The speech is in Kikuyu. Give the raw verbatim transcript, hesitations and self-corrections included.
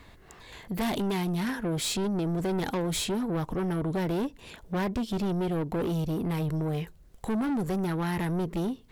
Thaa inyanya rũcinĩ mũthenya o ũcio gwakorwo na ũrugarĩ wa digrii mĩrongo ĩrĩ na ĩmwe. Kuma mũthenya wa aramithi